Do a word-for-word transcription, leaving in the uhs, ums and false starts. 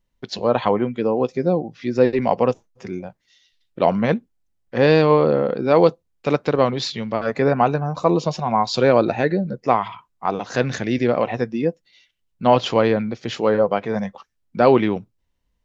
بيت صغيره حواليهم كده اهوت كده، وفي زي مقبره ال- العمال. آه، دوت تلات ارباع ونص يوم. بعد كده يا معلم هنخلص مثلا على العصريه ولا حاجه، نطلع على الخان الخليلي بقى والحتت ديت، نقعد شويه نلف شويه وبعد كده ناكل. ده اول يوم.